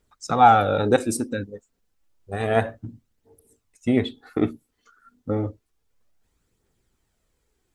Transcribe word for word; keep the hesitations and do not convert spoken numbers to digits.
سبع اهداف لست اهداف. آه كتير. آه.